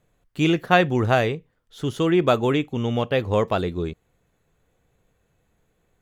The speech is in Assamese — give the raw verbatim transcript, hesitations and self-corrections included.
কিল খাই বুঢ়াই চুচৰি বাগৰি কোনোমতে ঘৰ পালেগৈ